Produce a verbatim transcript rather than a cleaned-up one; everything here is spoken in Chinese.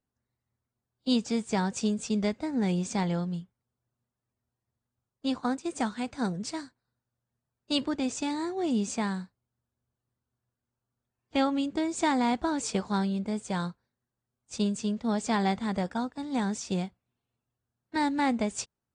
一只脚轻轻地蹬了一下刘敏。你黄姐脚还疼着，你不得先安慰一下？刘明蹲下来抱起黄云的脚，轻轻脱下了她的高跟凉鞋，慢慢地